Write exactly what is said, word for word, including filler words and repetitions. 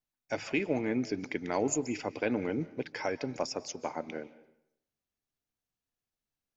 Erfrierungen sind genauso wie Verbrennungen mit kaltem Wasser zu behandeln.